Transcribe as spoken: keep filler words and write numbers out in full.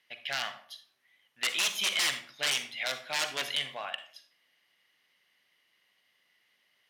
account. The A T M claimed her card was invalid.